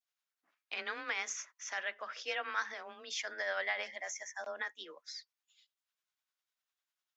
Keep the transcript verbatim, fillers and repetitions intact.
En un mes se recogieron más de un millón de dólares gracias a donativos.